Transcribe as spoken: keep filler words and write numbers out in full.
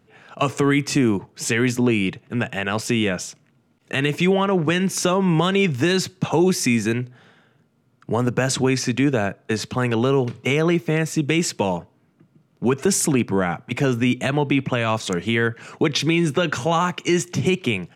a three two series lead in the N L C S. And if you want to win some money this postseason, one of the best ways to do that is playing a little daily fantasy baseball with the Sleeper app, because the M L B playoffs are here, which means the clock is ticking